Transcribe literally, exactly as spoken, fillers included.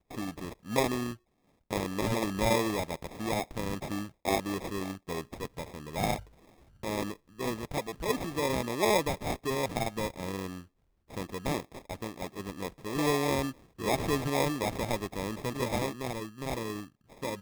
to just money, and they really know about the fiat currency, obviously, so it's just nothing to that. And there's a couple places around the world that still have their own central bank. I think, like, isn't North Korea one? Russia's one. Russia has its own central bank, not a, not a sub